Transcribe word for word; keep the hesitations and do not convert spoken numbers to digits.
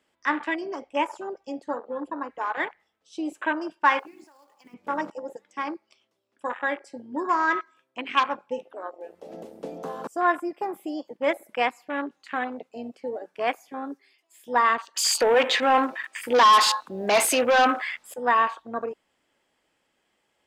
I'm turning the guest room into a room for my daughter. She's currently five years old, and I felt like it was a time for her to move on and have a big girl room. So as you can see, this guest room turned into a guest room slash storage room slash messy room slash nobody